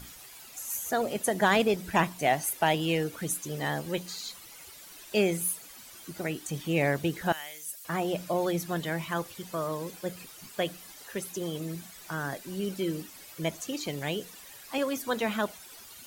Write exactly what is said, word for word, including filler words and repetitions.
So it's a guided practice by you, Christina, which is great to hear, because I always wonder how people, like like Christine, uh, you do meditation, right? I always wonder how